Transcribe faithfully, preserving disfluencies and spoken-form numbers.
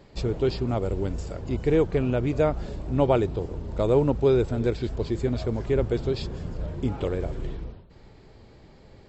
Sobre todo es una vergüenza y creo que en la vida no vale todo. Cada uno puede defender sus posiciones como quiera, pero esto es intolerable.